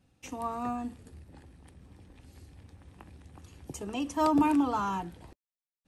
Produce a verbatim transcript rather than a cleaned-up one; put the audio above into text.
One. Tomato marmalade.